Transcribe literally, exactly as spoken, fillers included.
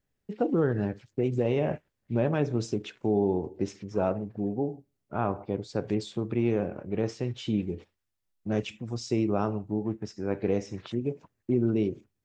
computador, né? Porque a ideia não é mais você, tipo, pesquisar no Google, ah, eu quero saber sobre a Grécia Antiga. Não é tipo você ir lá no Google e pesquisar Grécia Antiga e ler.